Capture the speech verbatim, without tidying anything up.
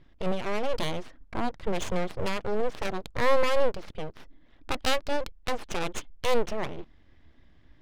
In the early days, board commissioners not only settled all mining disputes, but acted as judge and jury.